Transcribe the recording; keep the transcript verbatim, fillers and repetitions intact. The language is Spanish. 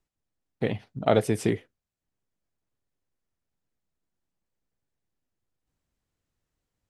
Ok, ahora sí, sí.